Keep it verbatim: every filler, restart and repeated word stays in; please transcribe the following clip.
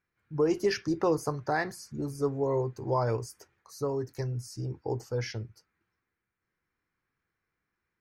British people sometimes use the word whilst, though it can seem old-fashioned.